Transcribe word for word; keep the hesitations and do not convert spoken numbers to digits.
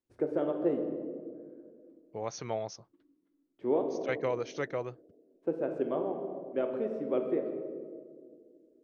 se casser un orteil. Bon, c'est marrant ça. Tu vois? Je te l'accorde, je te l'accorde. Ça, c'est assez marrant. Mais après, s'il va le faire,